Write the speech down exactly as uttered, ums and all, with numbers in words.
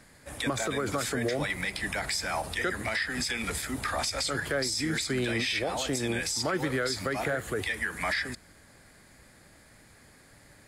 Get Mustard was nice and warm. While you make your duck salad. Get Good. your mushrooms into the food processor. Okay, you've been watching my videos very carefully. Get your mushrooms.